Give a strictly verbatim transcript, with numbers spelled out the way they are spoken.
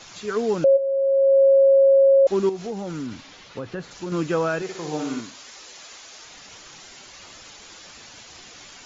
خاشعون قلوبهم وتسكن جوارحهم